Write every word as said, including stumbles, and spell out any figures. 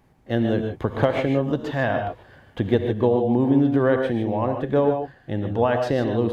and the percussion of the tap to get the gold moving the direction you want it to go, and the black sand loose.